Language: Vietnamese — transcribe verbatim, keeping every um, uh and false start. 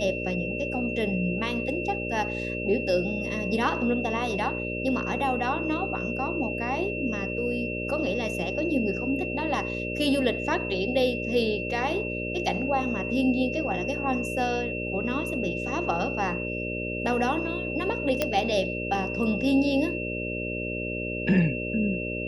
đẹp và những cái công trình mang tính chất uh, biểu tượng à, gì đó tùm lum tà la gì đó, nhưng mà ở đâu đó nó vẫn có một cái mà tôi có nghĩ là sẽ có nhiều người không thích, đó là khi du lịch phát triển đi thì cái cái cảnh quan mà thiên nhiên, cái gọi là cái hoang sơ của nó sẽ bị phá vỡ, và đâu đó nó nó mất đi cái vẻ đẹp và thuần thiên nhiên á.